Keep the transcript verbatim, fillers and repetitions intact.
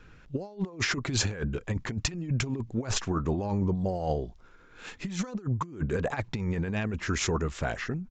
Waldo shook his head and continued to look westward along the Mall. He's rather good at acting in an amateur sort of fashion.